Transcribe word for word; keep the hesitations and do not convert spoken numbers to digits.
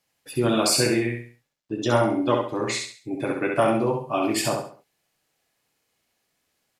Apareció en la serie "The Young Doctors" interpretando a Lisa.